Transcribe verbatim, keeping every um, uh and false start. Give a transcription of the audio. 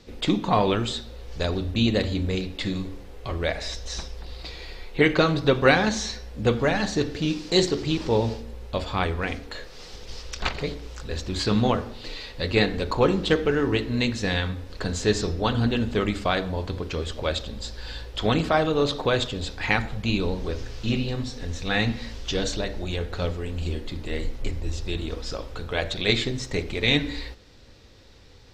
two callers, that would be that he made two arrests. Here comes the brass. The brass is the people of high rank. Okay, let's do some more. Again, the Code Interpreter written exam consists of one hundred thirty-five multiple choice questions. twenty-five of those questions have to deal with idioms and slang, just like we are covering here today in this video. So congratulations, take it in.